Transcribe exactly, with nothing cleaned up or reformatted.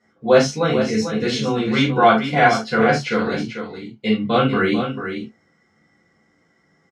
Westlink is additionally rebroadcast terrestrially in Bunbury,